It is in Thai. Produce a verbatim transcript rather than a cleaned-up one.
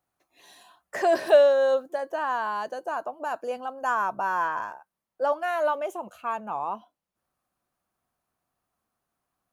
คือจ๊ะจ๋า จ๊ะจ๋าต้องแบบเรียงลำดับอะ แล้วงานเราไม่สำคัญเหรอ?